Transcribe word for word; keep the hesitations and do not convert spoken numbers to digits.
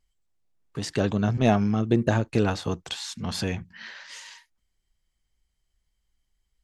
Pues que algunas me dan más ventaja que las otras, no sé.